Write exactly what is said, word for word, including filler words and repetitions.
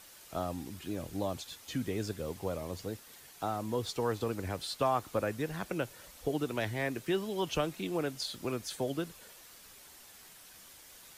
um, you know, launched two days ago, quite honestly. Um, most stores don't even have stock, but I did happen to hold it in my hand. It feels a little chunky when it's when it's folded.